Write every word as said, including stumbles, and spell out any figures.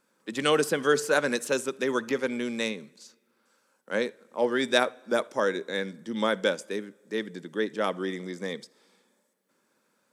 Did you notice in verse seven, it says that they were given new names, right? I'll read that, that part and do my best. David, David did a great job reading these names.